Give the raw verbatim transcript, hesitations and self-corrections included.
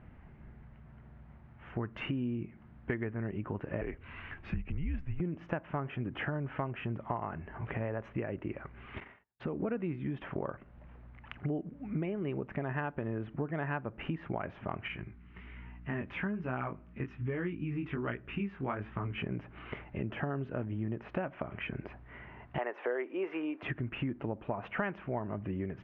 for t bigger than or equal to a. So you can use the unit step function to turn functions on. Okay, that's the idea. So what are these used for? Well, mainly what's going to happen is we're going to have a piecewise function. And it turns out it's very easy to write piecewise functions in terms of unit step functions. And it's very easy to compute the Laplace transform of the unit